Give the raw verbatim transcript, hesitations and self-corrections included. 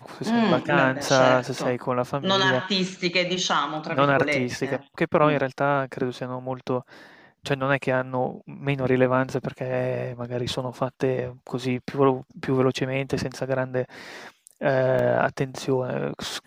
Se sei in Mh, beh, beh, vacanza, se sei certo. con la Non famiglia. artistiche diciamo, tra Non artistiche, virgolette. che però in Mh. realtà credo siano molto cioè non è che hanno meno rilevanza perché magari sono fatte così più velo più velocemente senza grande, ehm, attenzione. S